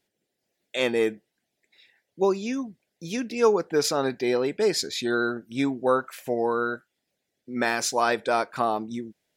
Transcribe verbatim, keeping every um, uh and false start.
and it, well, you you deal with this on a daily basis. You're you work for mass live dot com. You